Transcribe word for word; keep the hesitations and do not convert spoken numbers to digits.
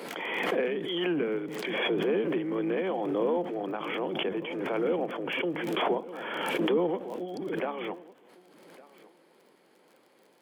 Il faisait des monnaies en or ou en argent qui avaient une valeur en fonction du poids d'or ou d'argent.